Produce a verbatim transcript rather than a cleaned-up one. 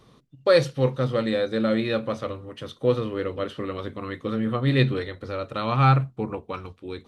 Pues por casualidades de la vida pasaron muchas cosas, hubieron varios problemas económicos en mi familia y tuve que empezar a trabajar, por lo cual no pude